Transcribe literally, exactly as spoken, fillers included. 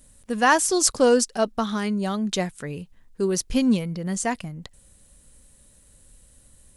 The vassals closed up behind young Geoffrey, who was pinioned in a second.